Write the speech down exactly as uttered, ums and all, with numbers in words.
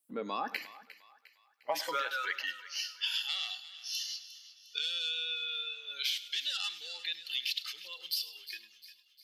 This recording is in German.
Wer mag? Was kommt jetzt, Becky? Äh, Spinne am Morgen bringt Kummer und Sorgen.